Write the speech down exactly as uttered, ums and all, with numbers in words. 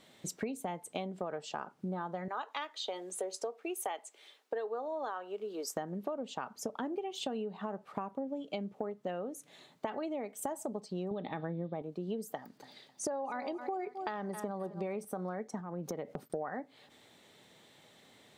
is presets in Photoshop. Now they're not actions, they're still presets, but it will allow you to use them in Photoshop. So I'm going to show you how to properly import those. That way they're accessible to you whenever you're ready to use them. So our import um, is going to look very similar to how we did it before.